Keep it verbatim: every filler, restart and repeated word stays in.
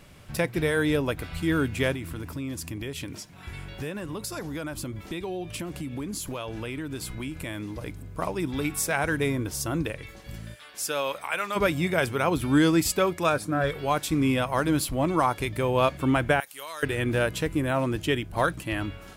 Protected area like a pier or jetty for the cleanest conditions. Then it looks like we're going to have some big old chunky wind swell later this weekend, like probably late Saturday into Sunday. So I don't know about you guys, but I was really stoked last night watching the uh, Artemis one rocket go up from my backyard and uh, checking it out on the Jetty Park cam.